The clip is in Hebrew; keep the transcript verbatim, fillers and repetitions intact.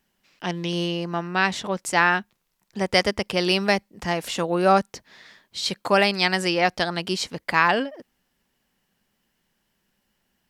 אני ממש רוצה לתת את הכלים ואת האפשרויות שכל העניין הזה יהיה יותר נגיש וקל.